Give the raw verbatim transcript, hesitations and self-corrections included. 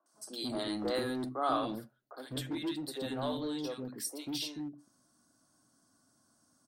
Trotsky and David Rauch contributed to the knowledge of extinction